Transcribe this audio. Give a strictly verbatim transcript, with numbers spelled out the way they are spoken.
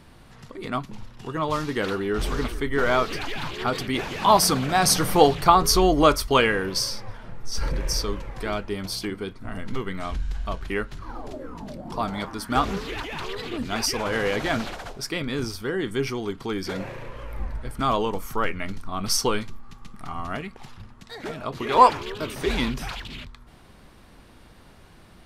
But, you know, we're gonna learn together, viewers. We're gonna figure out how to be awesome, masterful console Let's Players. It's so goddamn stupid. Alright, moving on up here. Climbing up this mountain. Really nice little area. Again, this game is very visually pleasing, if not a little frightening, honestly. Alrighty. And up we go. Oh, that fiend.